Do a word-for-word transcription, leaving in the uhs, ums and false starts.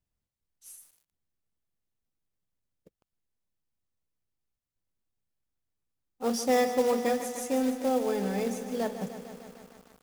O sea, como que a veces siento, bueno, es la